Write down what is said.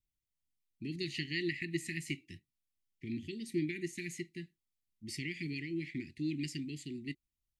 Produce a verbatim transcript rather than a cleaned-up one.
بفضل شغال لحد الساعه ستة. فلما اخلص من بعد الساعه ستة بصراحه بروح مقتول، مثلا بوصل البيت